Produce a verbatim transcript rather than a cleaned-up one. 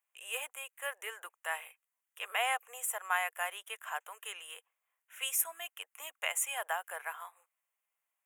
یہ دیکھ کر دل دکھتا ہے کہ میں اپنی سرمایہ کاری کے کھاتوں کے لیے فیسوں میں کتنے پیسے ادا کر رہا ہوں۔